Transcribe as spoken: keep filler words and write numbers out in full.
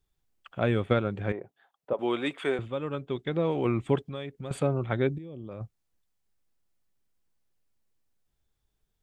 ايوه فعلا دي حقيقة. طب وليك في فالورانت وكده والفورتنايت مثلا والحاجات دي ولا؟